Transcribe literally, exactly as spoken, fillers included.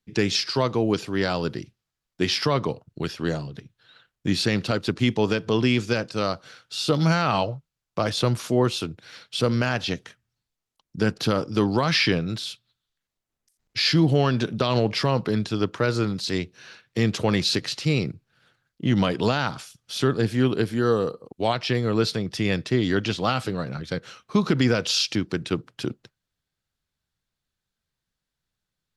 they struggle with reality. They struggle with reality. These same types of people that believe that uh, somehow, by some force and some magic, that uh, the Russians shoehorned Donald Trump into the presidency in twenty sixteen. You might laugh. Certainly, if you if you're watching or listening to T N T, you're just laughing right now. You're saying, "Who could be that stupid to to?"